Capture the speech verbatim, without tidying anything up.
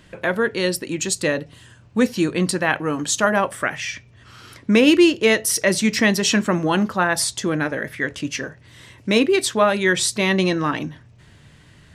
Whatever it is that you just did with you into that room, start out fresh. Maybe it's as you transition from one class to another if you're a teacher. Maybe it's while you're standing in line.